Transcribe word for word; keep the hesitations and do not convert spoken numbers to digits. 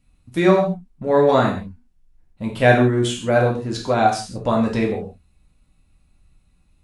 Veal, more wine." And Caderousse rattled his glass upon the table.